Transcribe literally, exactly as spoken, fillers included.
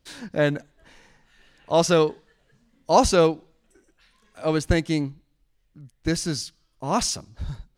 And also, also, I was thinking, this is awesome.